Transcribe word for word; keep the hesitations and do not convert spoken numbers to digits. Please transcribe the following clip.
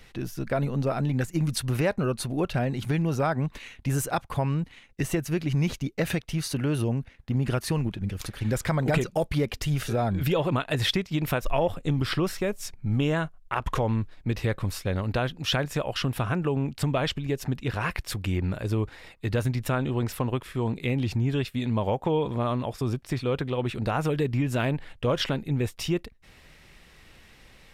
Das ist gar nicht unser Anliegen, das irgendwie zu bewerten oder zu beurteilen. Ich will nur sagen, dieses Abkommen ist jetzt wirklich nicht die effektivste Lösung, die Migration gut in den Griff zu kriegen. Das kann man okay. ganz objektiv sagen. Wie auch immer. Also es steht jedenfalls auch im Beschluss jetzt mehr Abkommen mit Herkunftsländern. Und da scheint es ja auch schon Verhandlungen zum Beispiel jetzt mit Irak zu geben. Also da sind die Zahlen übrigens von Rückführung ähnlich niedrig wie in Marokko, waren auch so siebzig Leute, glaube ich. Und da soll der Deal sein, Deutschland investiert